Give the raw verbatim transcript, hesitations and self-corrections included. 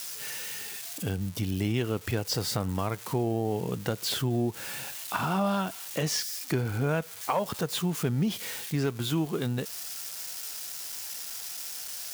ähm, die Lehre Piazza San Marco dazu. Aber es gehört auch dazu für mich dieser Besuch in